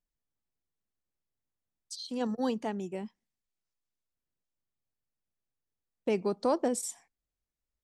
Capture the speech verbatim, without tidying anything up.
Tinha muita, amiga. Pegou todas?